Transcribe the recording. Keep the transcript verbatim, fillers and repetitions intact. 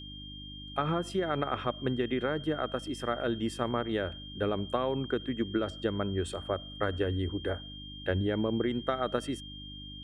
Ahazia anak Ahab menjadi raja atas Israel di Samaria dalam tahun ke tujuh belas zaman Yosafat, raja Yehuda, dan ia memerintah atas Israel